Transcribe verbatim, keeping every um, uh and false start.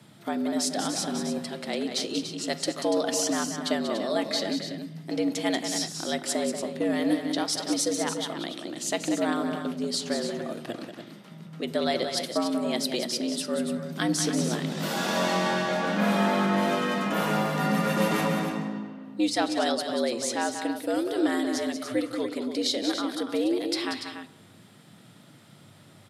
Prime Minister Sanae Takaichi set to call a snap general election, and in tennis, Alexei Popyrin just misses out on making the second round of the Australian Open. With the latest from the S B S Newsroom, I'm Sydney Lang. New South Wales Police have confirmed a man is in a critical condition after being attacked